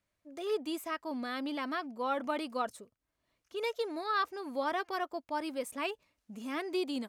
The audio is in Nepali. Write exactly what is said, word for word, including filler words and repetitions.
जित्दै दिशाको मामिलामा गडबडी गर्छु किनकि म आफ्नो वरपरको परिवेशलाई ध्यान दिँदिनँ।